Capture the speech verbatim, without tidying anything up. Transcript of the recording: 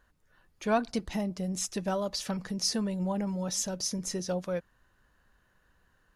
Drug dependence develops from consuming one or more substances over